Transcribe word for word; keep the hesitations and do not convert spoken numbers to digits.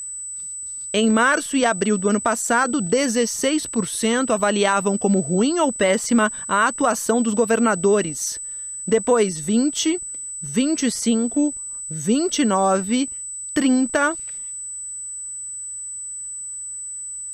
Em março e abril do ano passado, dezesseis por cento avaliavam como ruim ou péssima a atuação dos governadores. Depois vinte por cento, vinte e cinco por cento, vinte e nove por cento, trinta por cento.